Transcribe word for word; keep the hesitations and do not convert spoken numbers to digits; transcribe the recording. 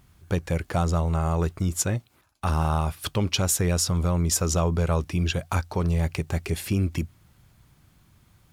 Peter kázal na letnice a v tom čase ja som veľmi sa zaoberal tým, že ako nejaké také finty